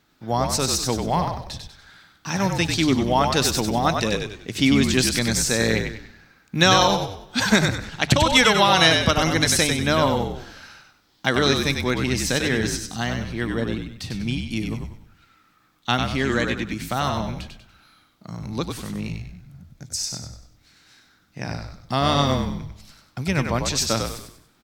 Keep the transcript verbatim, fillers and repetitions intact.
wants us to want. I don't think he would want us to want it if he was just going to say, no, I told you to want it, but I'm going to say no. I really think what he has said here is, I am here ready to meet you. I'm here ready to be found. Um, look for me. That's, uh, yeah. Um, I'm getting a bunch of stuff